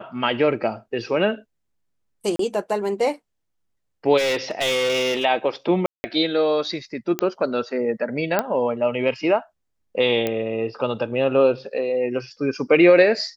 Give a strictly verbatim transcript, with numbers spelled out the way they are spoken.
Mallorca, ¿te suena? Sí, totalmente. Pues eh, la costumbre aquí en los institutos, cuando se termina, o en la universidad, eh, es cuando terminan los, eh, los estudios superiores,